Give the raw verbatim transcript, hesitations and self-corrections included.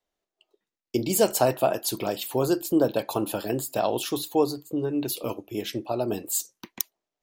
In dieser Zeit war er zugleich Vorsitzender der Konferenz der Ausschussvorsitzenden des Europäischen Parlaments.